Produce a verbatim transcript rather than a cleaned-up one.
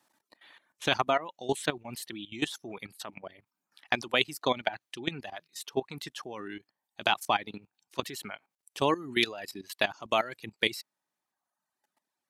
So Habarah also wants to be useful in some way, and the way he's gone about doing that is talking to Toru about fighting Fortissimo. Toru realizes that Habarah can basically